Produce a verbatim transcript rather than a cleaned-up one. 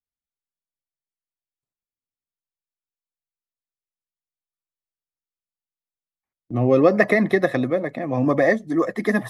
ما هو الواد ده كان كده، خلي بالك يعني، ما هو ما بقاش دلوقتي كده، بس